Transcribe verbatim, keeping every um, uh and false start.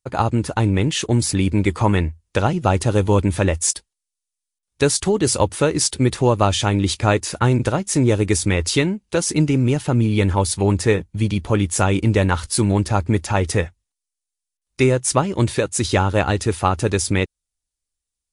Abend ein Mensch ums Leben gekommen, drei weitere wurden verletzt. Das Todesopfer ist mit hoher Wahrscheinlichkeit ein dreizehnjähriges Mädchen, das in dem Mehrfamilienhaus wohnte, wie die Polizei in der Nacht zu Montag mitteilte. Der zweiundvierzig Jahre alte Vater des Mädchens